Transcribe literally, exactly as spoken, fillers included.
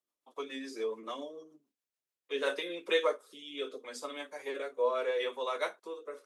quando ele diz, eu não... Eu já tenho um emprego aqui, eu tô começando a minha carreira agora, e eu vou largar tudo pra